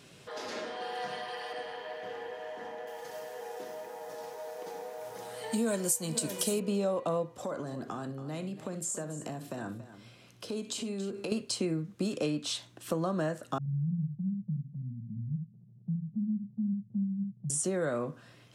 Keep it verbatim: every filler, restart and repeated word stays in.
You are listening to K B O O Portland on ninety point seven F M, K two eighty-two B H Philomath on zero